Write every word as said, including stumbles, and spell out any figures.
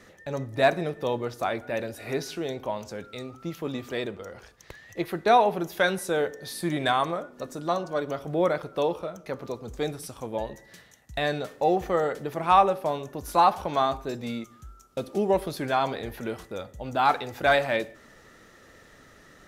En op dertien oktober sta ik tijdens History in Concert in Tivoli Vredenburg. Ik vertel over het venster Suriname, dat is het land waar ik ben geboren en getogen. Ik heb er tot mijn twintigste gewoond. En over de verhalen van tot slaafgemaakten die het oerwoud van Suriname invluchten, om daar in vrijheid